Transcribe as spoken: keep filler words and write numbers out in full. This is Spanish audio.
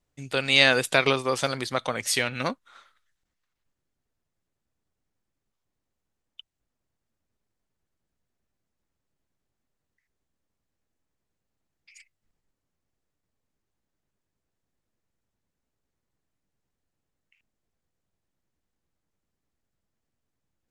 sintonía de estar los dos en la misma conexión, ¿no?